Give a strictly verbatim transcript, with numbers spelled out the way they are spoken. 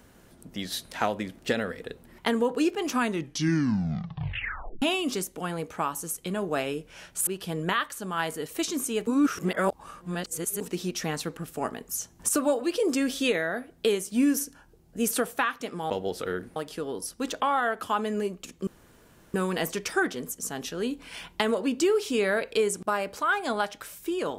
these how these generated. And what we've been trying to do change this boiling process in a way so we can maximize the efficiency of the heat transfer performance. So what we can do here is use these surfactant bubbles or molecules, which are commonly known as detergents, essentially. And what we do here is by applying an electric field,